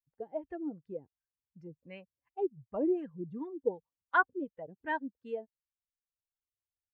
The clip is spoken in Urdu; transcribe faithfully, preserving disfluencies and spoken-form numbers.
کا اہتمام کیا جس نے ایک بڑے ہجوم کو اپنی طرف راغب کیا۔